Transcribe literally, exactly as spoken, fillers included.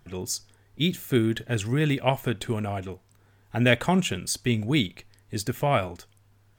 idols eat food as really offered to an idol, and their conscience, being weak, is defiled.